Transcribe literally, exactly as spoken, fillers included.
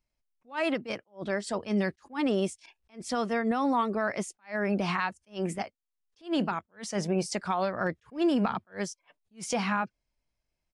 quite a bit older, so in their twenties. And so they're no longer aspiring to have things that teeny boppers, as we used to call it, or tweeny boppers, used to have.